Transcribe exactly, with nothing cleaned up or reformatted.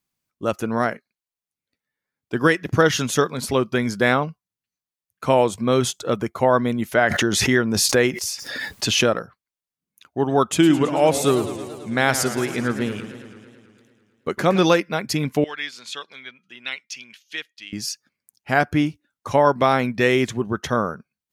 left and right. The Great Depression certainly slowed things down, caused most of the car manufacturers here in the States to shutter. World War Two would also massively intervene. But come the late nineteen forties and certainly the nineteen fifties, happy car buying days would return.